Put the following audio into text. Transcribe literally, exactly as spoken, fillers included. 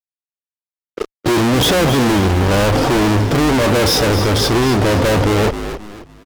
Il museo di Lilla fu il primo ad essere costruito dopo